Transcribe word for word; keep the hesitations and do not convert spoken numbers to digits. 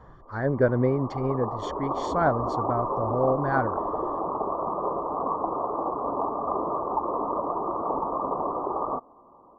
I am going to maintain a discreet silence about the whole matter.